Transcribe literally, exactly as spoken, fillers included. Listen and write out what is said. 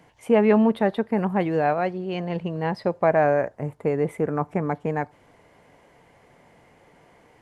Sí, había un muchacho que nos ayudaba allí en el gimnasio para este, decirnos qué máquina